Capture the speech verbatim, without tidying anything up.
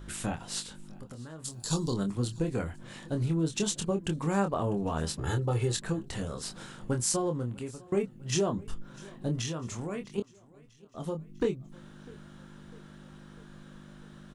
fast. But the man from Cumberland was bigger, and he was just about to grab our wise man by his coattails when Solomon gave a great jump and jumped right in of a big